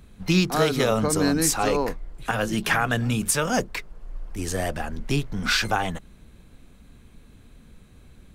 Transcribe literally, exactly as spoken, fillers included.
Dietriche also, und so ein Zeug. So. Aber sie kamen nie zurück. Diese Banditenschweine.